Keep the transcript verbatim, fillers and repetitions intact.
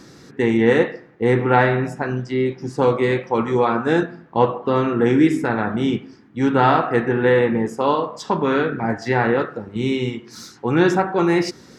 그때에 에브라임 산지 구석에 거류하는 어떤 레위 사람이 유다 베들레헴에서 첩을 맞이하였더니 오늘 사건의